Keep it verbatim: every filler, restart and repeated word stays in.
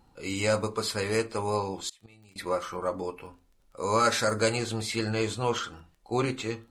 Я бы посоветовал сменить вашу работу. Ваш организм сильно изношен. Курите?